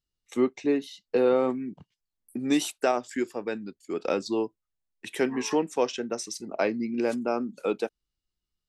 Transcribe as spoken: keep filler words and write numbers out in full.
wirklich ähm, nicht dafür verwendet wird. Also ich könnte mir schon vorstellen, dass es in einigen Ländern äh, der